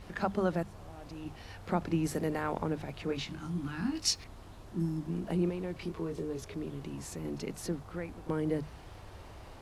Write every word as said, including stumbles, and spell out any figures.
A couple of S R D properties that are now on evacuation alert. Mm-hmm. And you may know people within those communities, and it's a great reminder